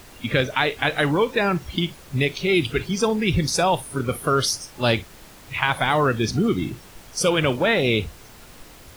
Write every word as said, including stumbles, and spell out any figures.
because I, I, I wrote down peak Nick Cage, but he's only himself for the first like half hour of this movie. So in a way,